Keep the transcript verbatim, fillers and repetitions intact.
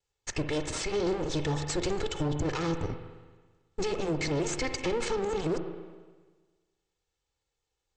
Das Gebiet zählen jedoch zu den bedrohten Arten. Die Inclisted Mphamoulius